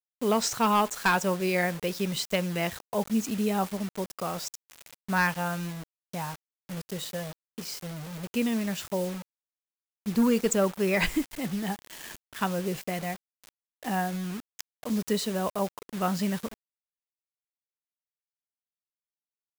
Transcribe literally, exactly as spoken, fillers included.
last gehad. Gaat alweer een beetje in mijn stem weg. Ook niet ideaal voor een podcast. Maar um, ja, ondertussen is uh, de kinderen weer naar school. Doe ik het ook weer. en uh, gaan we weer verder. Um, ondertussen wel ook waanzinnig